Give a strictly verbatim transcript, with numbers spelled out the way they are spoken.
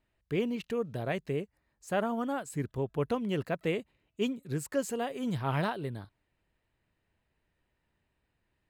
PAN store ᱫᱟᱨᱟᱭᱛᱮ ᱥᱟᱨᱦᱟᱣᱟᱱᱟᱜ ᱥᱤᱨᱯᱟᱹ ᱯᱚᱴᱚᱢ ᱧᱮᱞ ᱠᱟᱛᱮ ᱤᱧ ᱨᱟᱹᱥᱠᱟᱹ ᱥᱟᱞᱟᱜ ᱤᱧ ᱦᱟᱦᱟᱲᱟᱜ ᱞᱮᱱᱟ ᱾